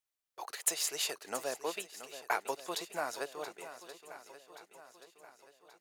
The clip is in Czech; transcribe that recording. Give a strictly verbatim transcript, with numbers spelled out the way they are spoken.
Pokud chceš slyšet nové povídky a podpořit nás ve tvorbě,